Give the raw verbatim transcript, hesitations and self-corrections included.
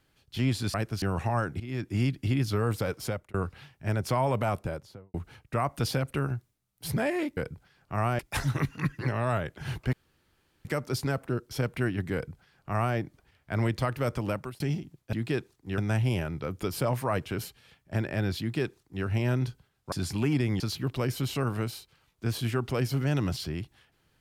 Jesus, write this in your heart. He, he, he deserves that scepter, and it's all about that. So drop the scepter. Snake. Good. All right. All right. Pick, pick up the scepter, scepter. You're good. All right. And we talked about the leprosy. You get, you're in the hand of the self-righteous, and, and as you get your hand is leading, this is your place of service. This is your place of intimacy.